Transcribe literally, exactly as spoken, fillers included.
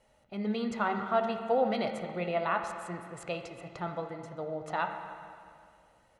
In the meantime, hardly four minutes had really elapsed since the skaters had tumbled into the water.